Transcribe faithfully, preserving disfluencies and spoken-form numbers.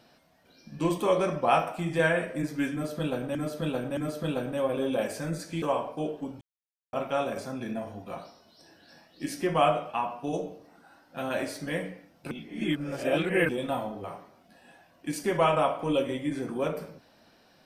दोस्तों अगर बात की जाए इस बिजनेस में लगने में लगने में लगने वाले लाइसेंस की, तो आपको उद्योग का लाइसेंस लेना होगा। इसके बाद आपको इसमें सैलरी लेना होगा। इसके बाद आपको लगेगी जरूरत